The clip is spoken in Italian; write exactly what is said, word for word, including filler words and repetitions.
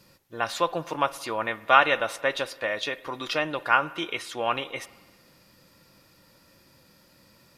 La sua conformazione varia da specie a specie producendo canti e suoni estremamente